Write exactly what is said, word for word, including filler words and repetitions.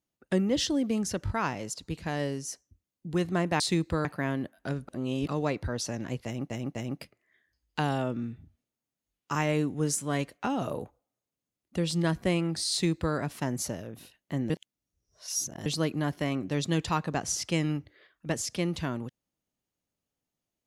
initially being surprised because with my back, super background of being a white person, I think, think, think, um, I was like, oh, there's nothing super offensive. And there's like nothing, there's no talk about skin, about skin tone.